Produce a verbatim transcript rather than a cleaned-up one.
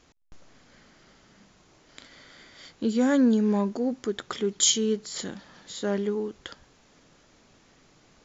я не могу подключиться салют